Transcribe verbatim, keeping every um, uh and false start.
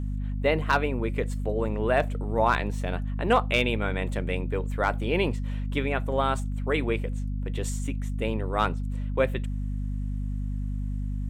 then having wickets falling left, right and centre, and not any momentum being built throughout the innings, giving up the last three wickets for just sixteen runs, where for